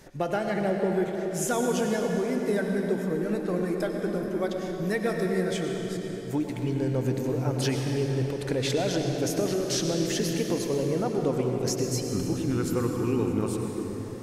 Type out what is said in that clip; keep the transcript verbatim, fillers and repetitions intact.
W badaniach naukowych założenia obojętnie jak będą chronione, to one i tak będą wpływać negatywnie na środowisko. Wójt gminy Nowy Dwór Andrzej Humienny podkreśla, że inwestorzy otrzymali wszystkie pozwolenia na budowę inwestycji. Dwóch inwestorów złożyło wniosek